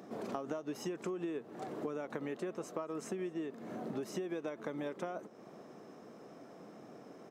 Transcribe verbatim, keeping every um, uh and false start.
او دا دوسیې ټولې و دا کمیټې ته سپارل شوي دي. دوسیې به دا کمیټه